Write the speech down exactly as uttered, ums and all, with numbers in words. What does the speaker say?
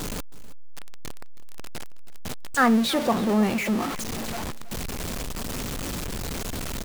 啊，你是广东人是吗？